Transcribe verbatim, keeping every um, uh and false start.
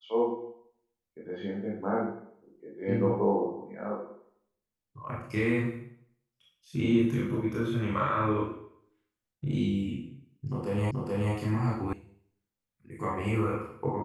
pasó? Que te sientes mal, que tienes los Sí. ojos bajoneados. No, es que sí, estoy un poquito desanimado y no tenía, no tenía a quién más acudir. El único amigo, de poco